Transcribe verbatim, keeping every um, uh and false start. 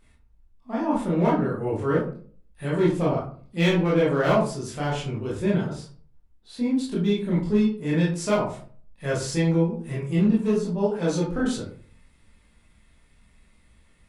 I often wonder over it. Every thought, and whatever else is fashioned within us, seems to be complete in itself, as single and indivisible as a person.